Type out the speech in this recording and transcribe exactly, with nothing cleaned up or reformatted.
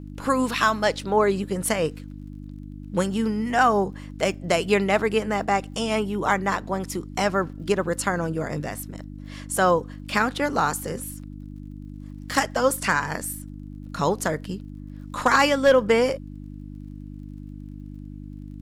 prove how much more you can take when you know that, that you're never getting that back and you are not going to ever get a return on your investment. So count your losses, cut those ties, cold turkey, cry a little bit,